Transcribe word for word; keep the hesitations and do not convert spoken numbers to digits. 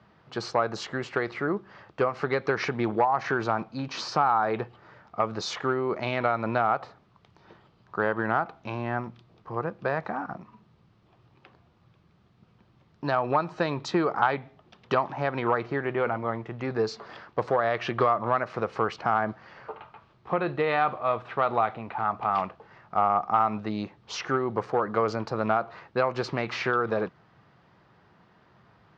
Just slide the screw straight through. Don't forget there should be washers on each side of the screw and on the nut. Grab your nut and put it back on. Now one thing too, I don't have any right here to do it. I'm going to do this before I actually go out and run it for the first time. Put a dab of thread locking compound uh, on the screw before it goes into the nut. That'll just make sure that it